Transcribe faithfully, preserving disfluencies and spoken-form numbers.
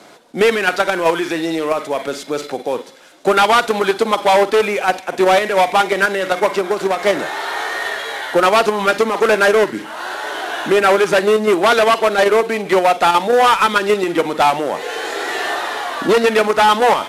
Mimi nataka niwaulize nyinyi watu wa West Pokot. Kuna watu mlituma kwa hoteli ati at, waende wapange nani atakuwa kiongozi wa Kenya? Kuna watu mmetuma kule Nairobi? Mimi nauliza nyinyi, wale wako Nairobi ndio wataamua ama nyinyi ndio mtaamua? Nyinyi ndio mtaamua?